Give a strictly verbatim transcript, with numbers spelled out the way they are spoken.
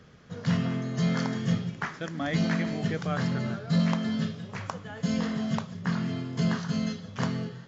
Sir mic उनके मुंह के पास करना है।